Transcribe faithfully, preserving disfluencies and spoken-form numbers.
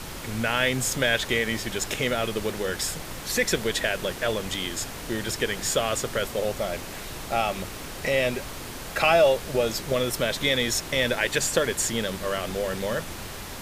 nine Smash Gandies who just came out of the woodworks, six of which had like L M Gs. We were just getting saw suppressed the whole time. Um, and Kyle was one of the Smash Gandies, and I just started seeing him around more and more.